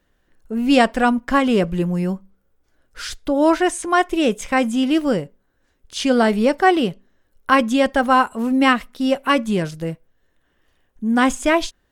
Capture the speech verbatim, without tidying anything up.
ветром колеблемую. Что же смотреть ходили вы? Человека ли, одетого в мягкие одежды, носящего